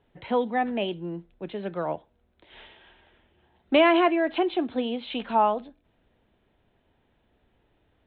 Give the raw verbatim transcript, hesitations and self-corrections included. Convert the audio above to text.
Pilgrim Maiden, which is a girl. "May I have your attention, please?" she called.